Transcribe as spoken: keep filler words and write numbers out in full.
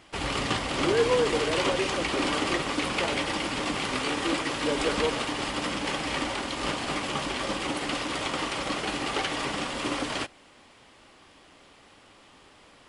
Luego de lograr varios campeonatos mexicanos, viaje a Roma.